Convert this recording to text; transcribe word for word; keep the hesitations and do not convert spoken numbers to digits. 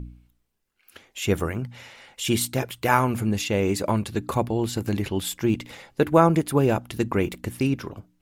Shivering, she stepped down from the chaise onto the cobbles of the little street that wound its way up to the great cathedral,